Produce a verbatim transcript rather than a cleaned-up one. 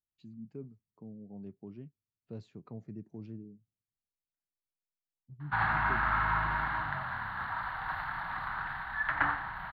fiche GitHub quand on rend des projets, enfin sur quand on fait des projets. De...